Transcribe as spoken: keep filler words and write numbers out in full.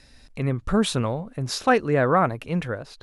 an impersonal and slightly ironic interest.